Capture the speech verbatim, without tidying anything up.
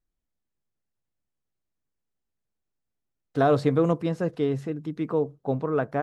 Claro, siempre uno piensa que es el típico compro la casa